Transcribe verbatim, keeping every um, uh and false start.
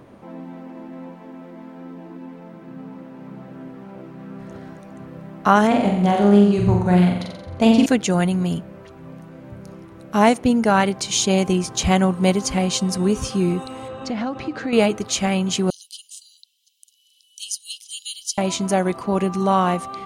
I am Natalie Ubel-Grant. Thank you for joining me. I've been guided to share these channeled meditations with you to help you create the change you are looking for. These weekly meditations are recorded live